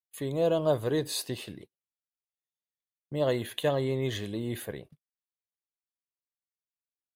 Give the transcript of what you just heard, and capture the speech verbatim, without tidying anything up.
Ur yufi ara abrid s tikli, mi ɣ-yefka yinijel i yifri.